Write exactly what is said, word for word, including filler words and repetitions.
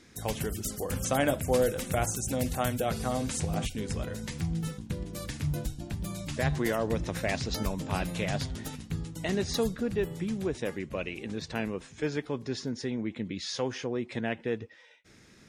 culture of the sport. Sign up for it at fastestknowntime.com slash newsletter. Back we are with the Fastest Known podcast. And it's so good to be with everybody. In this time of physical distancing, we can be socially connected.